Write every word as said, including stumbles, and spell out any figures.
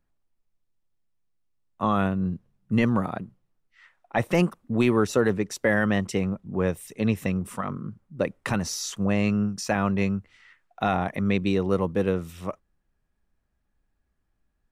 on Nimrod, I think we were sort of experimenting with anything from like kind of swing sounding uh, and maybe a little bit of